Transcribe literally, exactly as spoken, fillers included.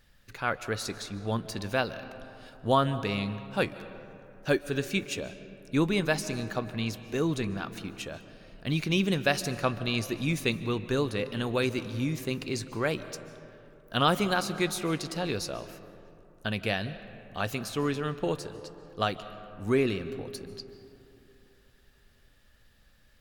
characteristics you want to develop, one being hope. Hope for the future. You'll be investing in companies building that future, and you can even invest in companies that you think will build it in a way that you think is great. And I think that's a good story to tell yourself. And again, I think stories are important, like really important.